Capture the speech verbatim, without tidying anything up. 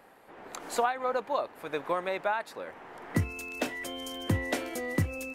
So I wrote a book for the Gourmet Bachelor.